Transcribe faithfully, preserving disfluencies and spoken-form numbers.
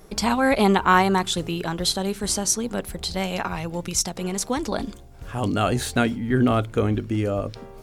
Tower, and I am actually the understudy for Cecily, but for today I will be stepping in as Gwendolyn. How nice. Now, you're not going to be a